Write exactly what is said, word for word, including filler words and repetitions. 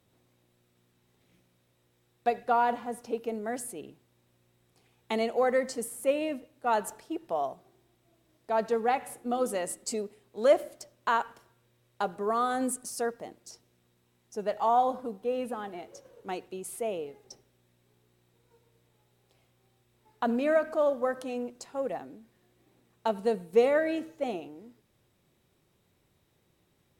But God has taken mercy. And in order to save God's people, God directs Moses to lift up a bronze serpent so that all who gaze on it might be saved. A miracle-working totem of the very thing